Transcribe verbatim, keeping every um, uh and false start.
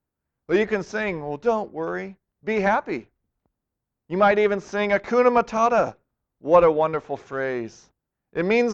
Well, you can sing, well, don't worry, be happy. You might even sing Hakuna Matata. What a wonderful phrase. It means